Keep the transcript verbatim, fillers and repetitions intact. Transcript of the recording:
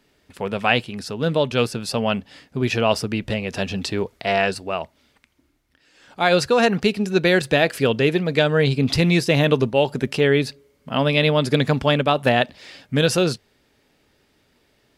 for the Vikings. So Linval Joseph is someone who we should also be paying attention to as well. All right, let's go ahead and peek into the Bears' backfield. David Montgomery, he continues to handle the bulk of the carries. I don't think anyone's going to complain about that. Minnesota's